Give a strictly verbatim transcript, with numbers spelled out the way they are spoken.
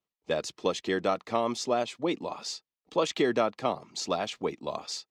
That's plushcare.com slash weight loss. plushcare.com slash weight loss.